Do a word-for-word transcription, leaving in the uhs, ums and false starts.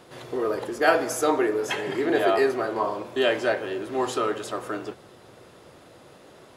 We're like, there's got to be somebody listening, even if yeah. it is my mom. Yeah, exactly. It was more so just our friends.